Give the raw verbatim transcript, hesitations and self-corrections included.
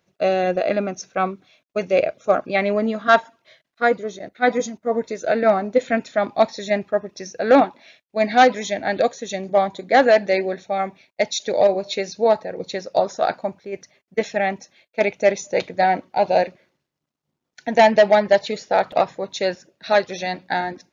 uh, the elements from what they form. يعني when you have hydrogen, hydrogen properties alone different from oxygen properties alone. When hydrogen and oxygen bond together, they will form H two O, which is water, which is also a complete different characteristic than other than the one that you start off, which is hydrogen and